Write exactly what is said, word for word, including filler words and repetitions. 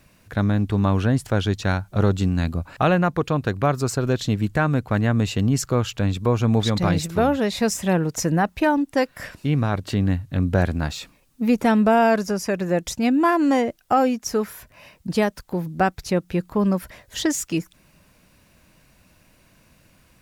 sakramentu małżeństwa, życia rodzinnego. Ale na początek bardzo serdecznie witamy, kłaniamy się nisko. Szczęść Boże mówią Szczęść Państwu. Szczęść Boże, siostra Lucyna Piątek i Marcin Bernaś. Witam bardzo serdecznie mamy, ojców, dziadków, babci, opiekunów, wszystkich.